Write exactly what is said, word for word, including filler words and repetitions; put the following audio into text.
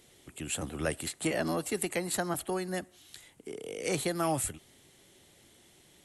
ο κ. Ανδρουλάκης. Και αναρωτιέται κανείς αν αυτό είναι, έχει ένα όφελο.